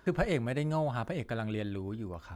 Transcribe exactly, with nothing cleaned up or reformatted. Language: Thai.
คือพระเอกไม่ได้โง่ฮะพระเอกกำลังเรียนรู้อยู่อะครับ